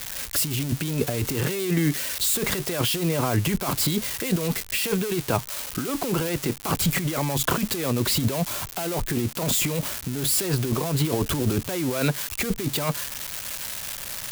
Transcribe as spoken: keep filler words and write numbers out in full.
Xi Jinping a été réélu secrétaire général du parti et donc chef de l'État. Le Congrès était particulièrement scruté en Occident alors que les tensions ne cessent de grandir autour de Taïwan que Pékin